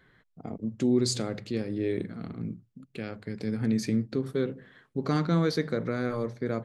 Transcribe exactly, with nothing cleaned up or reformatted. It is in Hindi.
टूर स्टार्ट किया ये अ, क्या कहते हैं हनी सिंह, तो फिर वो कहाँ कहाँ वैसे कर रहा है, और फिर आप